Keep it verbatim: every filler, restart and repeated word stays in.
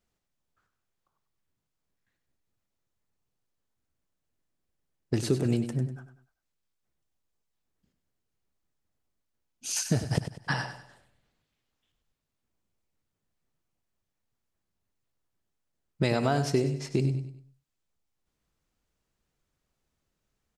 El Super Nintendo. Mega Man, sí, sí.